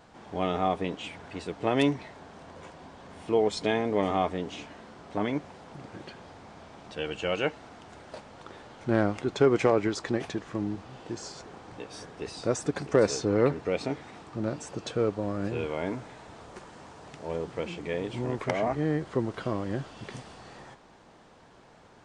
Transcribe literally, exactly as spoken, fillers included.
one and a half inch piece of plumbing, floor stand, one and a half inch plumbing, right. Turbocharger. Now the turbocharger is connected from this. Yes, this. That's the compressor. The compressor. And that's the turbine. Turbine. Oil pressure gauge from Oil a car. Pressure gauge from a car, yeah. Okay.